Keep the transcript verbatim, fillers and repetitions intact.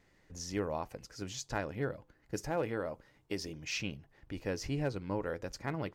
zero offense because it was just Tyler Herro. Because Tyler Herro is a machine because he has a motor that's kind of like